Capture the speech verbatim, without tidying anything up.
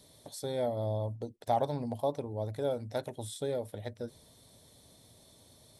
شخصية بت- بتعرضهم لمخاطر، وبعد كده انتهاك الخصوصية في الحتة